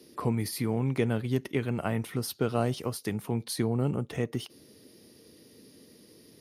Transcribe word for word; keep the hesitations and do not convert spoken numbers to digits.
Kommission generiert ihren Einflussbereich aus den Funktionen und Tätigkeiten